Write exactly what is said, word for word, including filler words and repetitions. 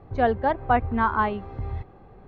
चलकर पटना आई।